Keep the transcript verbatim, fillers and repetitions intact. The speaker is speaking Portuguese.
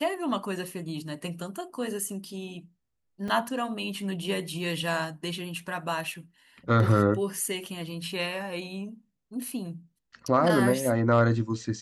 teve uma coisa feliz, né? Tem tanta coisa assim que naturalmente no dia a dia já deixa a gente pra baixo por, Aham. por ser quem a gente é, aí, enfim. Claro, né? Mas Aí na hora de você